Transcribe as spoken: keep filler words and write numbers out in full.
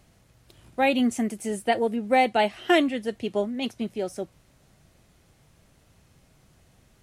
Writing sentences that will be read by hundreds of people makes me feel so